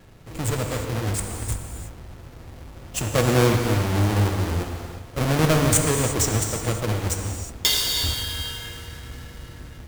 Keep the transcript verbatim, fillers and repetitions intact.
chiuso la porta della stanza. Sul pavimento permaneva una stella che se n'è staccata dalla stanza.